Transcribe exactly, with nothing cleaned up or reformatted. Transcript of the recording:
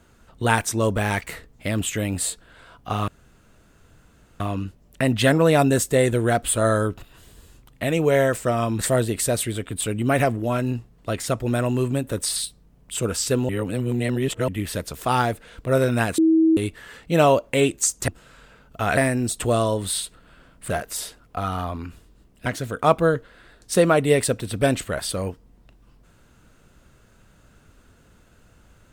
lats, low back, hamstrings. Uh, um, and generally on this day, the reps are anywhere from, as far as the accessories are concerned, you might have one like supplemental movement that's sort of similar. You do sets of five, but other than that, you know, eights, ten, uh, tens, twelves, sets. Um, except for upper, same idea, except it's a bench press. So